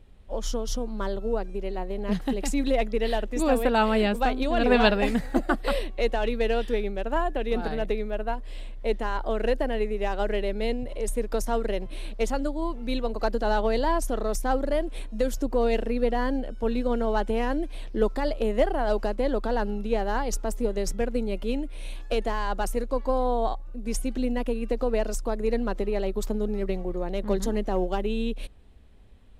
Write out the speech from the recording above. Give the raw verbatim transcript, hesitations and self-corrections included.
oso oso malguak direla denak, fleksibleak direla artista hauek. Guazela maia, ba, igual, berdin. Eta hori berotu egin behar da, hori entrenatu egin behar da. Eta horretan ari dira gaur ere hemen Zirkozaurren. Esan dugu Bilbon kokatuta dagoela, Zorrozaurren, Deustuko herriberan poligono batean, lokal ederra daukate, lokal handia da, espazio desberdinekin, eta bazirkoko disiplinak egiteko beharrezkoak diren materiala ikusten du nire inguruan, eh? Koltsoneta ugari,